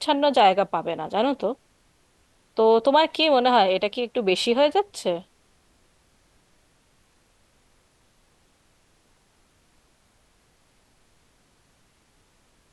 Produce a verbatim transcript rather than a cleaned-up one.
পরিচ্ছন্ন জায়গা পাবে না, জানো তো। তো তোমার কি মনে হয়, এটা কি একটু বেশি হয়ে যাচ্ছে?